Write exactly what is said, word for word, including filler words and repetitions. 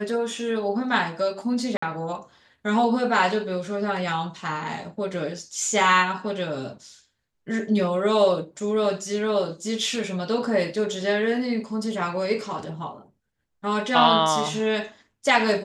就是我会买一个空气炸锅，然后我会把就比如说像羊排或者虾或者日牛肉、猪肉、鸡肉、鸡翅什么都可以，就直接扔进空气炸锅一烤就好了。然后这样其啊，实价格也不